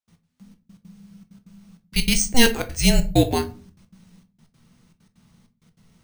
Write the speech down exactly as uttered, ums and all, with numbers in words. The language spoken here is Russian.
Песня «Один дома».